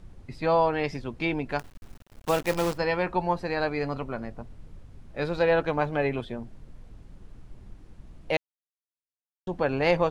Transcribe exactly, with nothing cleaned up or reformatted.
y su química, porque me gustaría ver cómo sería la vida en otro planeta. Eso sería lo que más me haría ilusión. Es súper lejos,